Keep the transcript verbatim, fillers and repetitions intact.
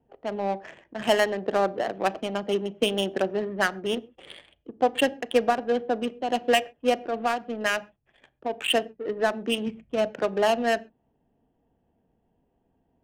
temu na Heleny drodze, właśnie na tej misyjnej drodze z Zambii. I poprzez takie bardzo osobiste refleksje prowadzi nas poprzez zambijskie problemy,